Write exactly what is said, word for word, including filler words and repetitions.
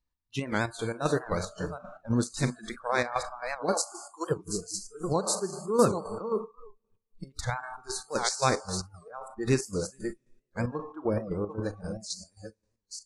Jim answered another question, and was tempted to cry out, "What's the good of this? What's the good?" He tapped with his foot slightly, outbit his lip, and looked away over the heads.